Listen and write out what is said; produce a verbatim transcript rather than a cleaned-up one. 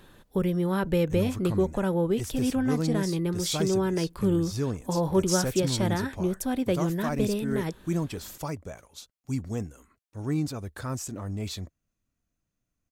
Urimi wa mbembe niguo koragwo wikirirwo na njira nene mucini wa Naikuru. Uhuri wa biashara ni utwarithagio na mbere na we don't just fight battles, we win them. Marines are the constant our nation